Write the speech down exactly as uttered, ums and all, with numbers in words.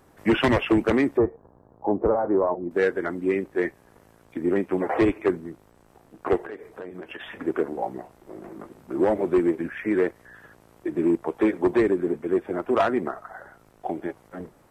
Io sono assolutamente contrario a un'idea dell'ambiente che diventa una teca protetta e inaccessibile per l'uomo. L'uomo deve riuscire e deve poter godere delle bellezze naturali, ma contemporaneamente